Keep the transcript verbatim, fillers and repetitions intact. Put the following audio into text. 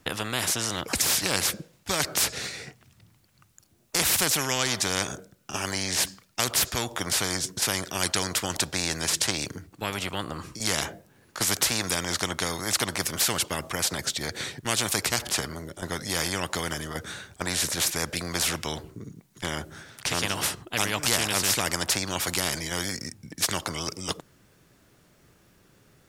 bit of a mess, isn't it? Yes, but if there's a rider and he's outspoken, so he's saying, I don't want to be in this team. Why would you want them? Yeah, because the team then is going to go, it's going to give them so much bad press next year. Imagine if they kept him and, and go, yeah, you're not going anywhere. And he's just there being miserable, you know. Kicking and, off every and, opportunity. Yeah, and slagging the team off again. You know, it's not going to look